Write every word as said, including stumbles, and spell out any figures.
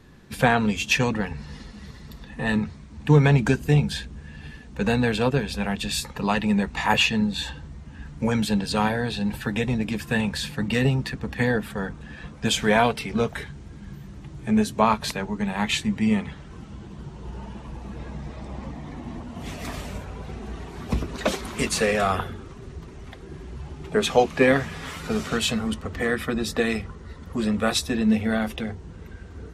families, children, and doing many good things. But then there's others that are just delighting in their passions, whims and desires, and forgetting to give thanks, forgetting to prepare for this reality. Look in this box that we're going to actually be in. It's a, uh, there's hope there for the person who's prepared for this day, who's invested in the hereafter.